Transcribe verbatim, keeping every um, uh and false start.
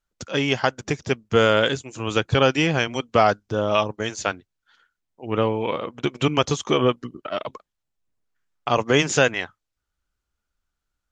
اي حد تكتب آه، اسمه في المذكرة دي هيموت بعد آه، أربعين ثانية. ولو بد- بدون ما تذكر أربعين ثانية.